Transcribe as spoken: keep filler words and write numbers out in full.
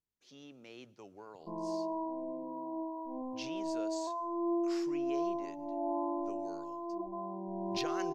He made the worlds. Jesus created the world. John